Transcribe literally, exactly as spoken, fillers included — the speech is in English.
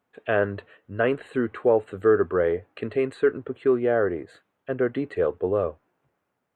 and ninth through twelfth vertebrae contain certain peculiarities, and are detailed below.